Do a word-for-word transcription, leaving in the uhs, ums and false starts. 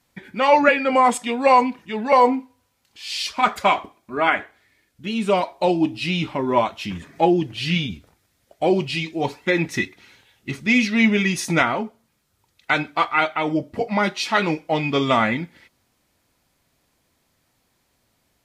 Now Rain the Mask, you're wrong. You're wrong. Shut up. Right. These are O G Huaraches. O G. O G authentic. If these re-release now, and I, I, I will put my channel on the line.